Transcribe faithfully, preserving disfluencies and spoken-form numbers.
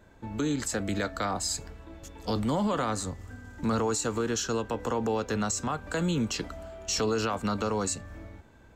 бильця біля каси. Одного разу Мирося вирішила попробувати на смак камінчик, що лежав на дорозі.